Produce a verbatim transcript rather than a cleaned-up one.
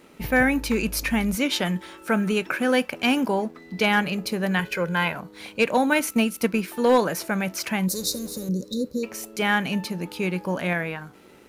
referring to its transition from the acrylic angle down into the natural nail. It almost needs to be flawless from its transition from the apex down into the cuticle area.